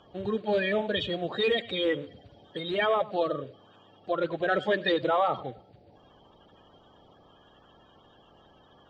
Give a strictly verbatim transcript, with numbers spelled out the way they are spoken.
un grupo de hombres y de mujeres que peleaba por, por recuperar fuentes de trabajo.